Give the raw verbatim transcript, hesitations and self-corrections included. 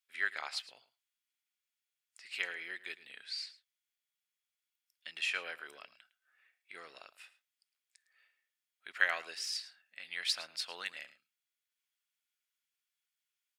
of your gospel, to carry your good news, and to show everyone your love. We pray all this in your Son's holy name.